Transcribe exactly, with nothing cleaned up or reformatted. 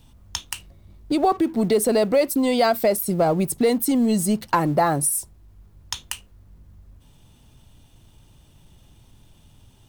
Igbo people dey celebrate New Yam Festival with plenty music and dance.